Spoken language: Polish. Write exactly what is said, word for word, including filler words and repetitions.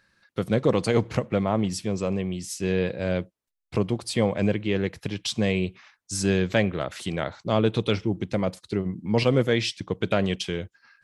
pewnego rodzaju problemami związanymi z produkcją energii elektrycznej z węgla w Chinach. No ale to też byłby temat, w którym możemy wejść, tylko pytanie, czy